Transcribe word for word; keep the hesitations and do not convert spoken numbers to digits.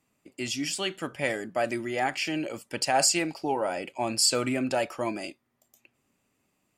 is usually prepared by the reaction of potassium chloride on sodium dichromate.